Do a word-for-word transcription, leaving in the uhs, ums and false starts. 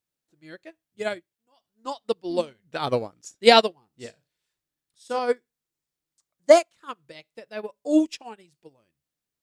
America. You know, not, not the balloon. The other ones. The other ones. Yeah. So that come back that they were all Chinese balloons.